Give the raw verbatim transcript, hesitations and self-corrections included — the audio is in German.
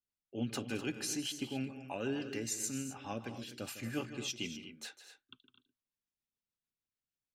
Unter Berücksichtigung all dessen habe ich dafür gestimmt.